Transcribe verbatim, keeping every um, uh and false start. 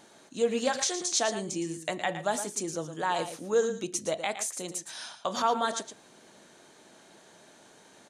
Your reaction to challenges and adversities of life will be to the extent of how much